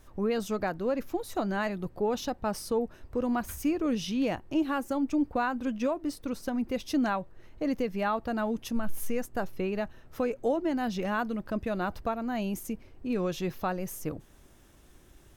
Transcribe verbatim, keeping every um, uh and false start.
O ex-jogador e funcionário do Coxa passou por uma cirurgia em razão de um quadro de obstrução intestinal. Ele teve alta na última sexta-feira, foi homenageado no Campeonato Paranaense e hoje faleceu.